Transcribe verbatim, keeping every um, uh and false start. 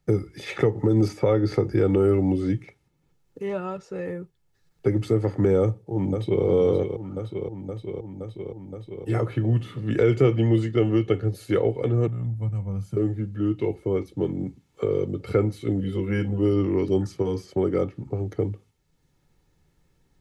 Also ich glaube, am Ende des Tages halt eher neuere Musik. Ja, same. Da gibt es einfach mehr. Und, äh, und, äh, und, äh, und, äh, und, äh, ja, okay, gut. Wie älter die Musik dann wird, dann kannst du sie auch anhören irgendwann, aber das ist ja irgendwie blöd, auch falls man äh, mit Trends irgendwie so reden will oder sonst was, was man da gar nicht mitmachen kann.